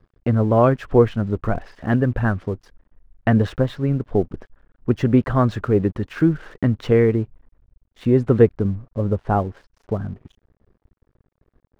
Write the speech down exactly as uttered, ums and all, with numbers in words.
in a large portion of the press, and in pamphlets, and especially in the pulpit, which should be consecrated to truth and charity, she is the victim of the foulest slanders.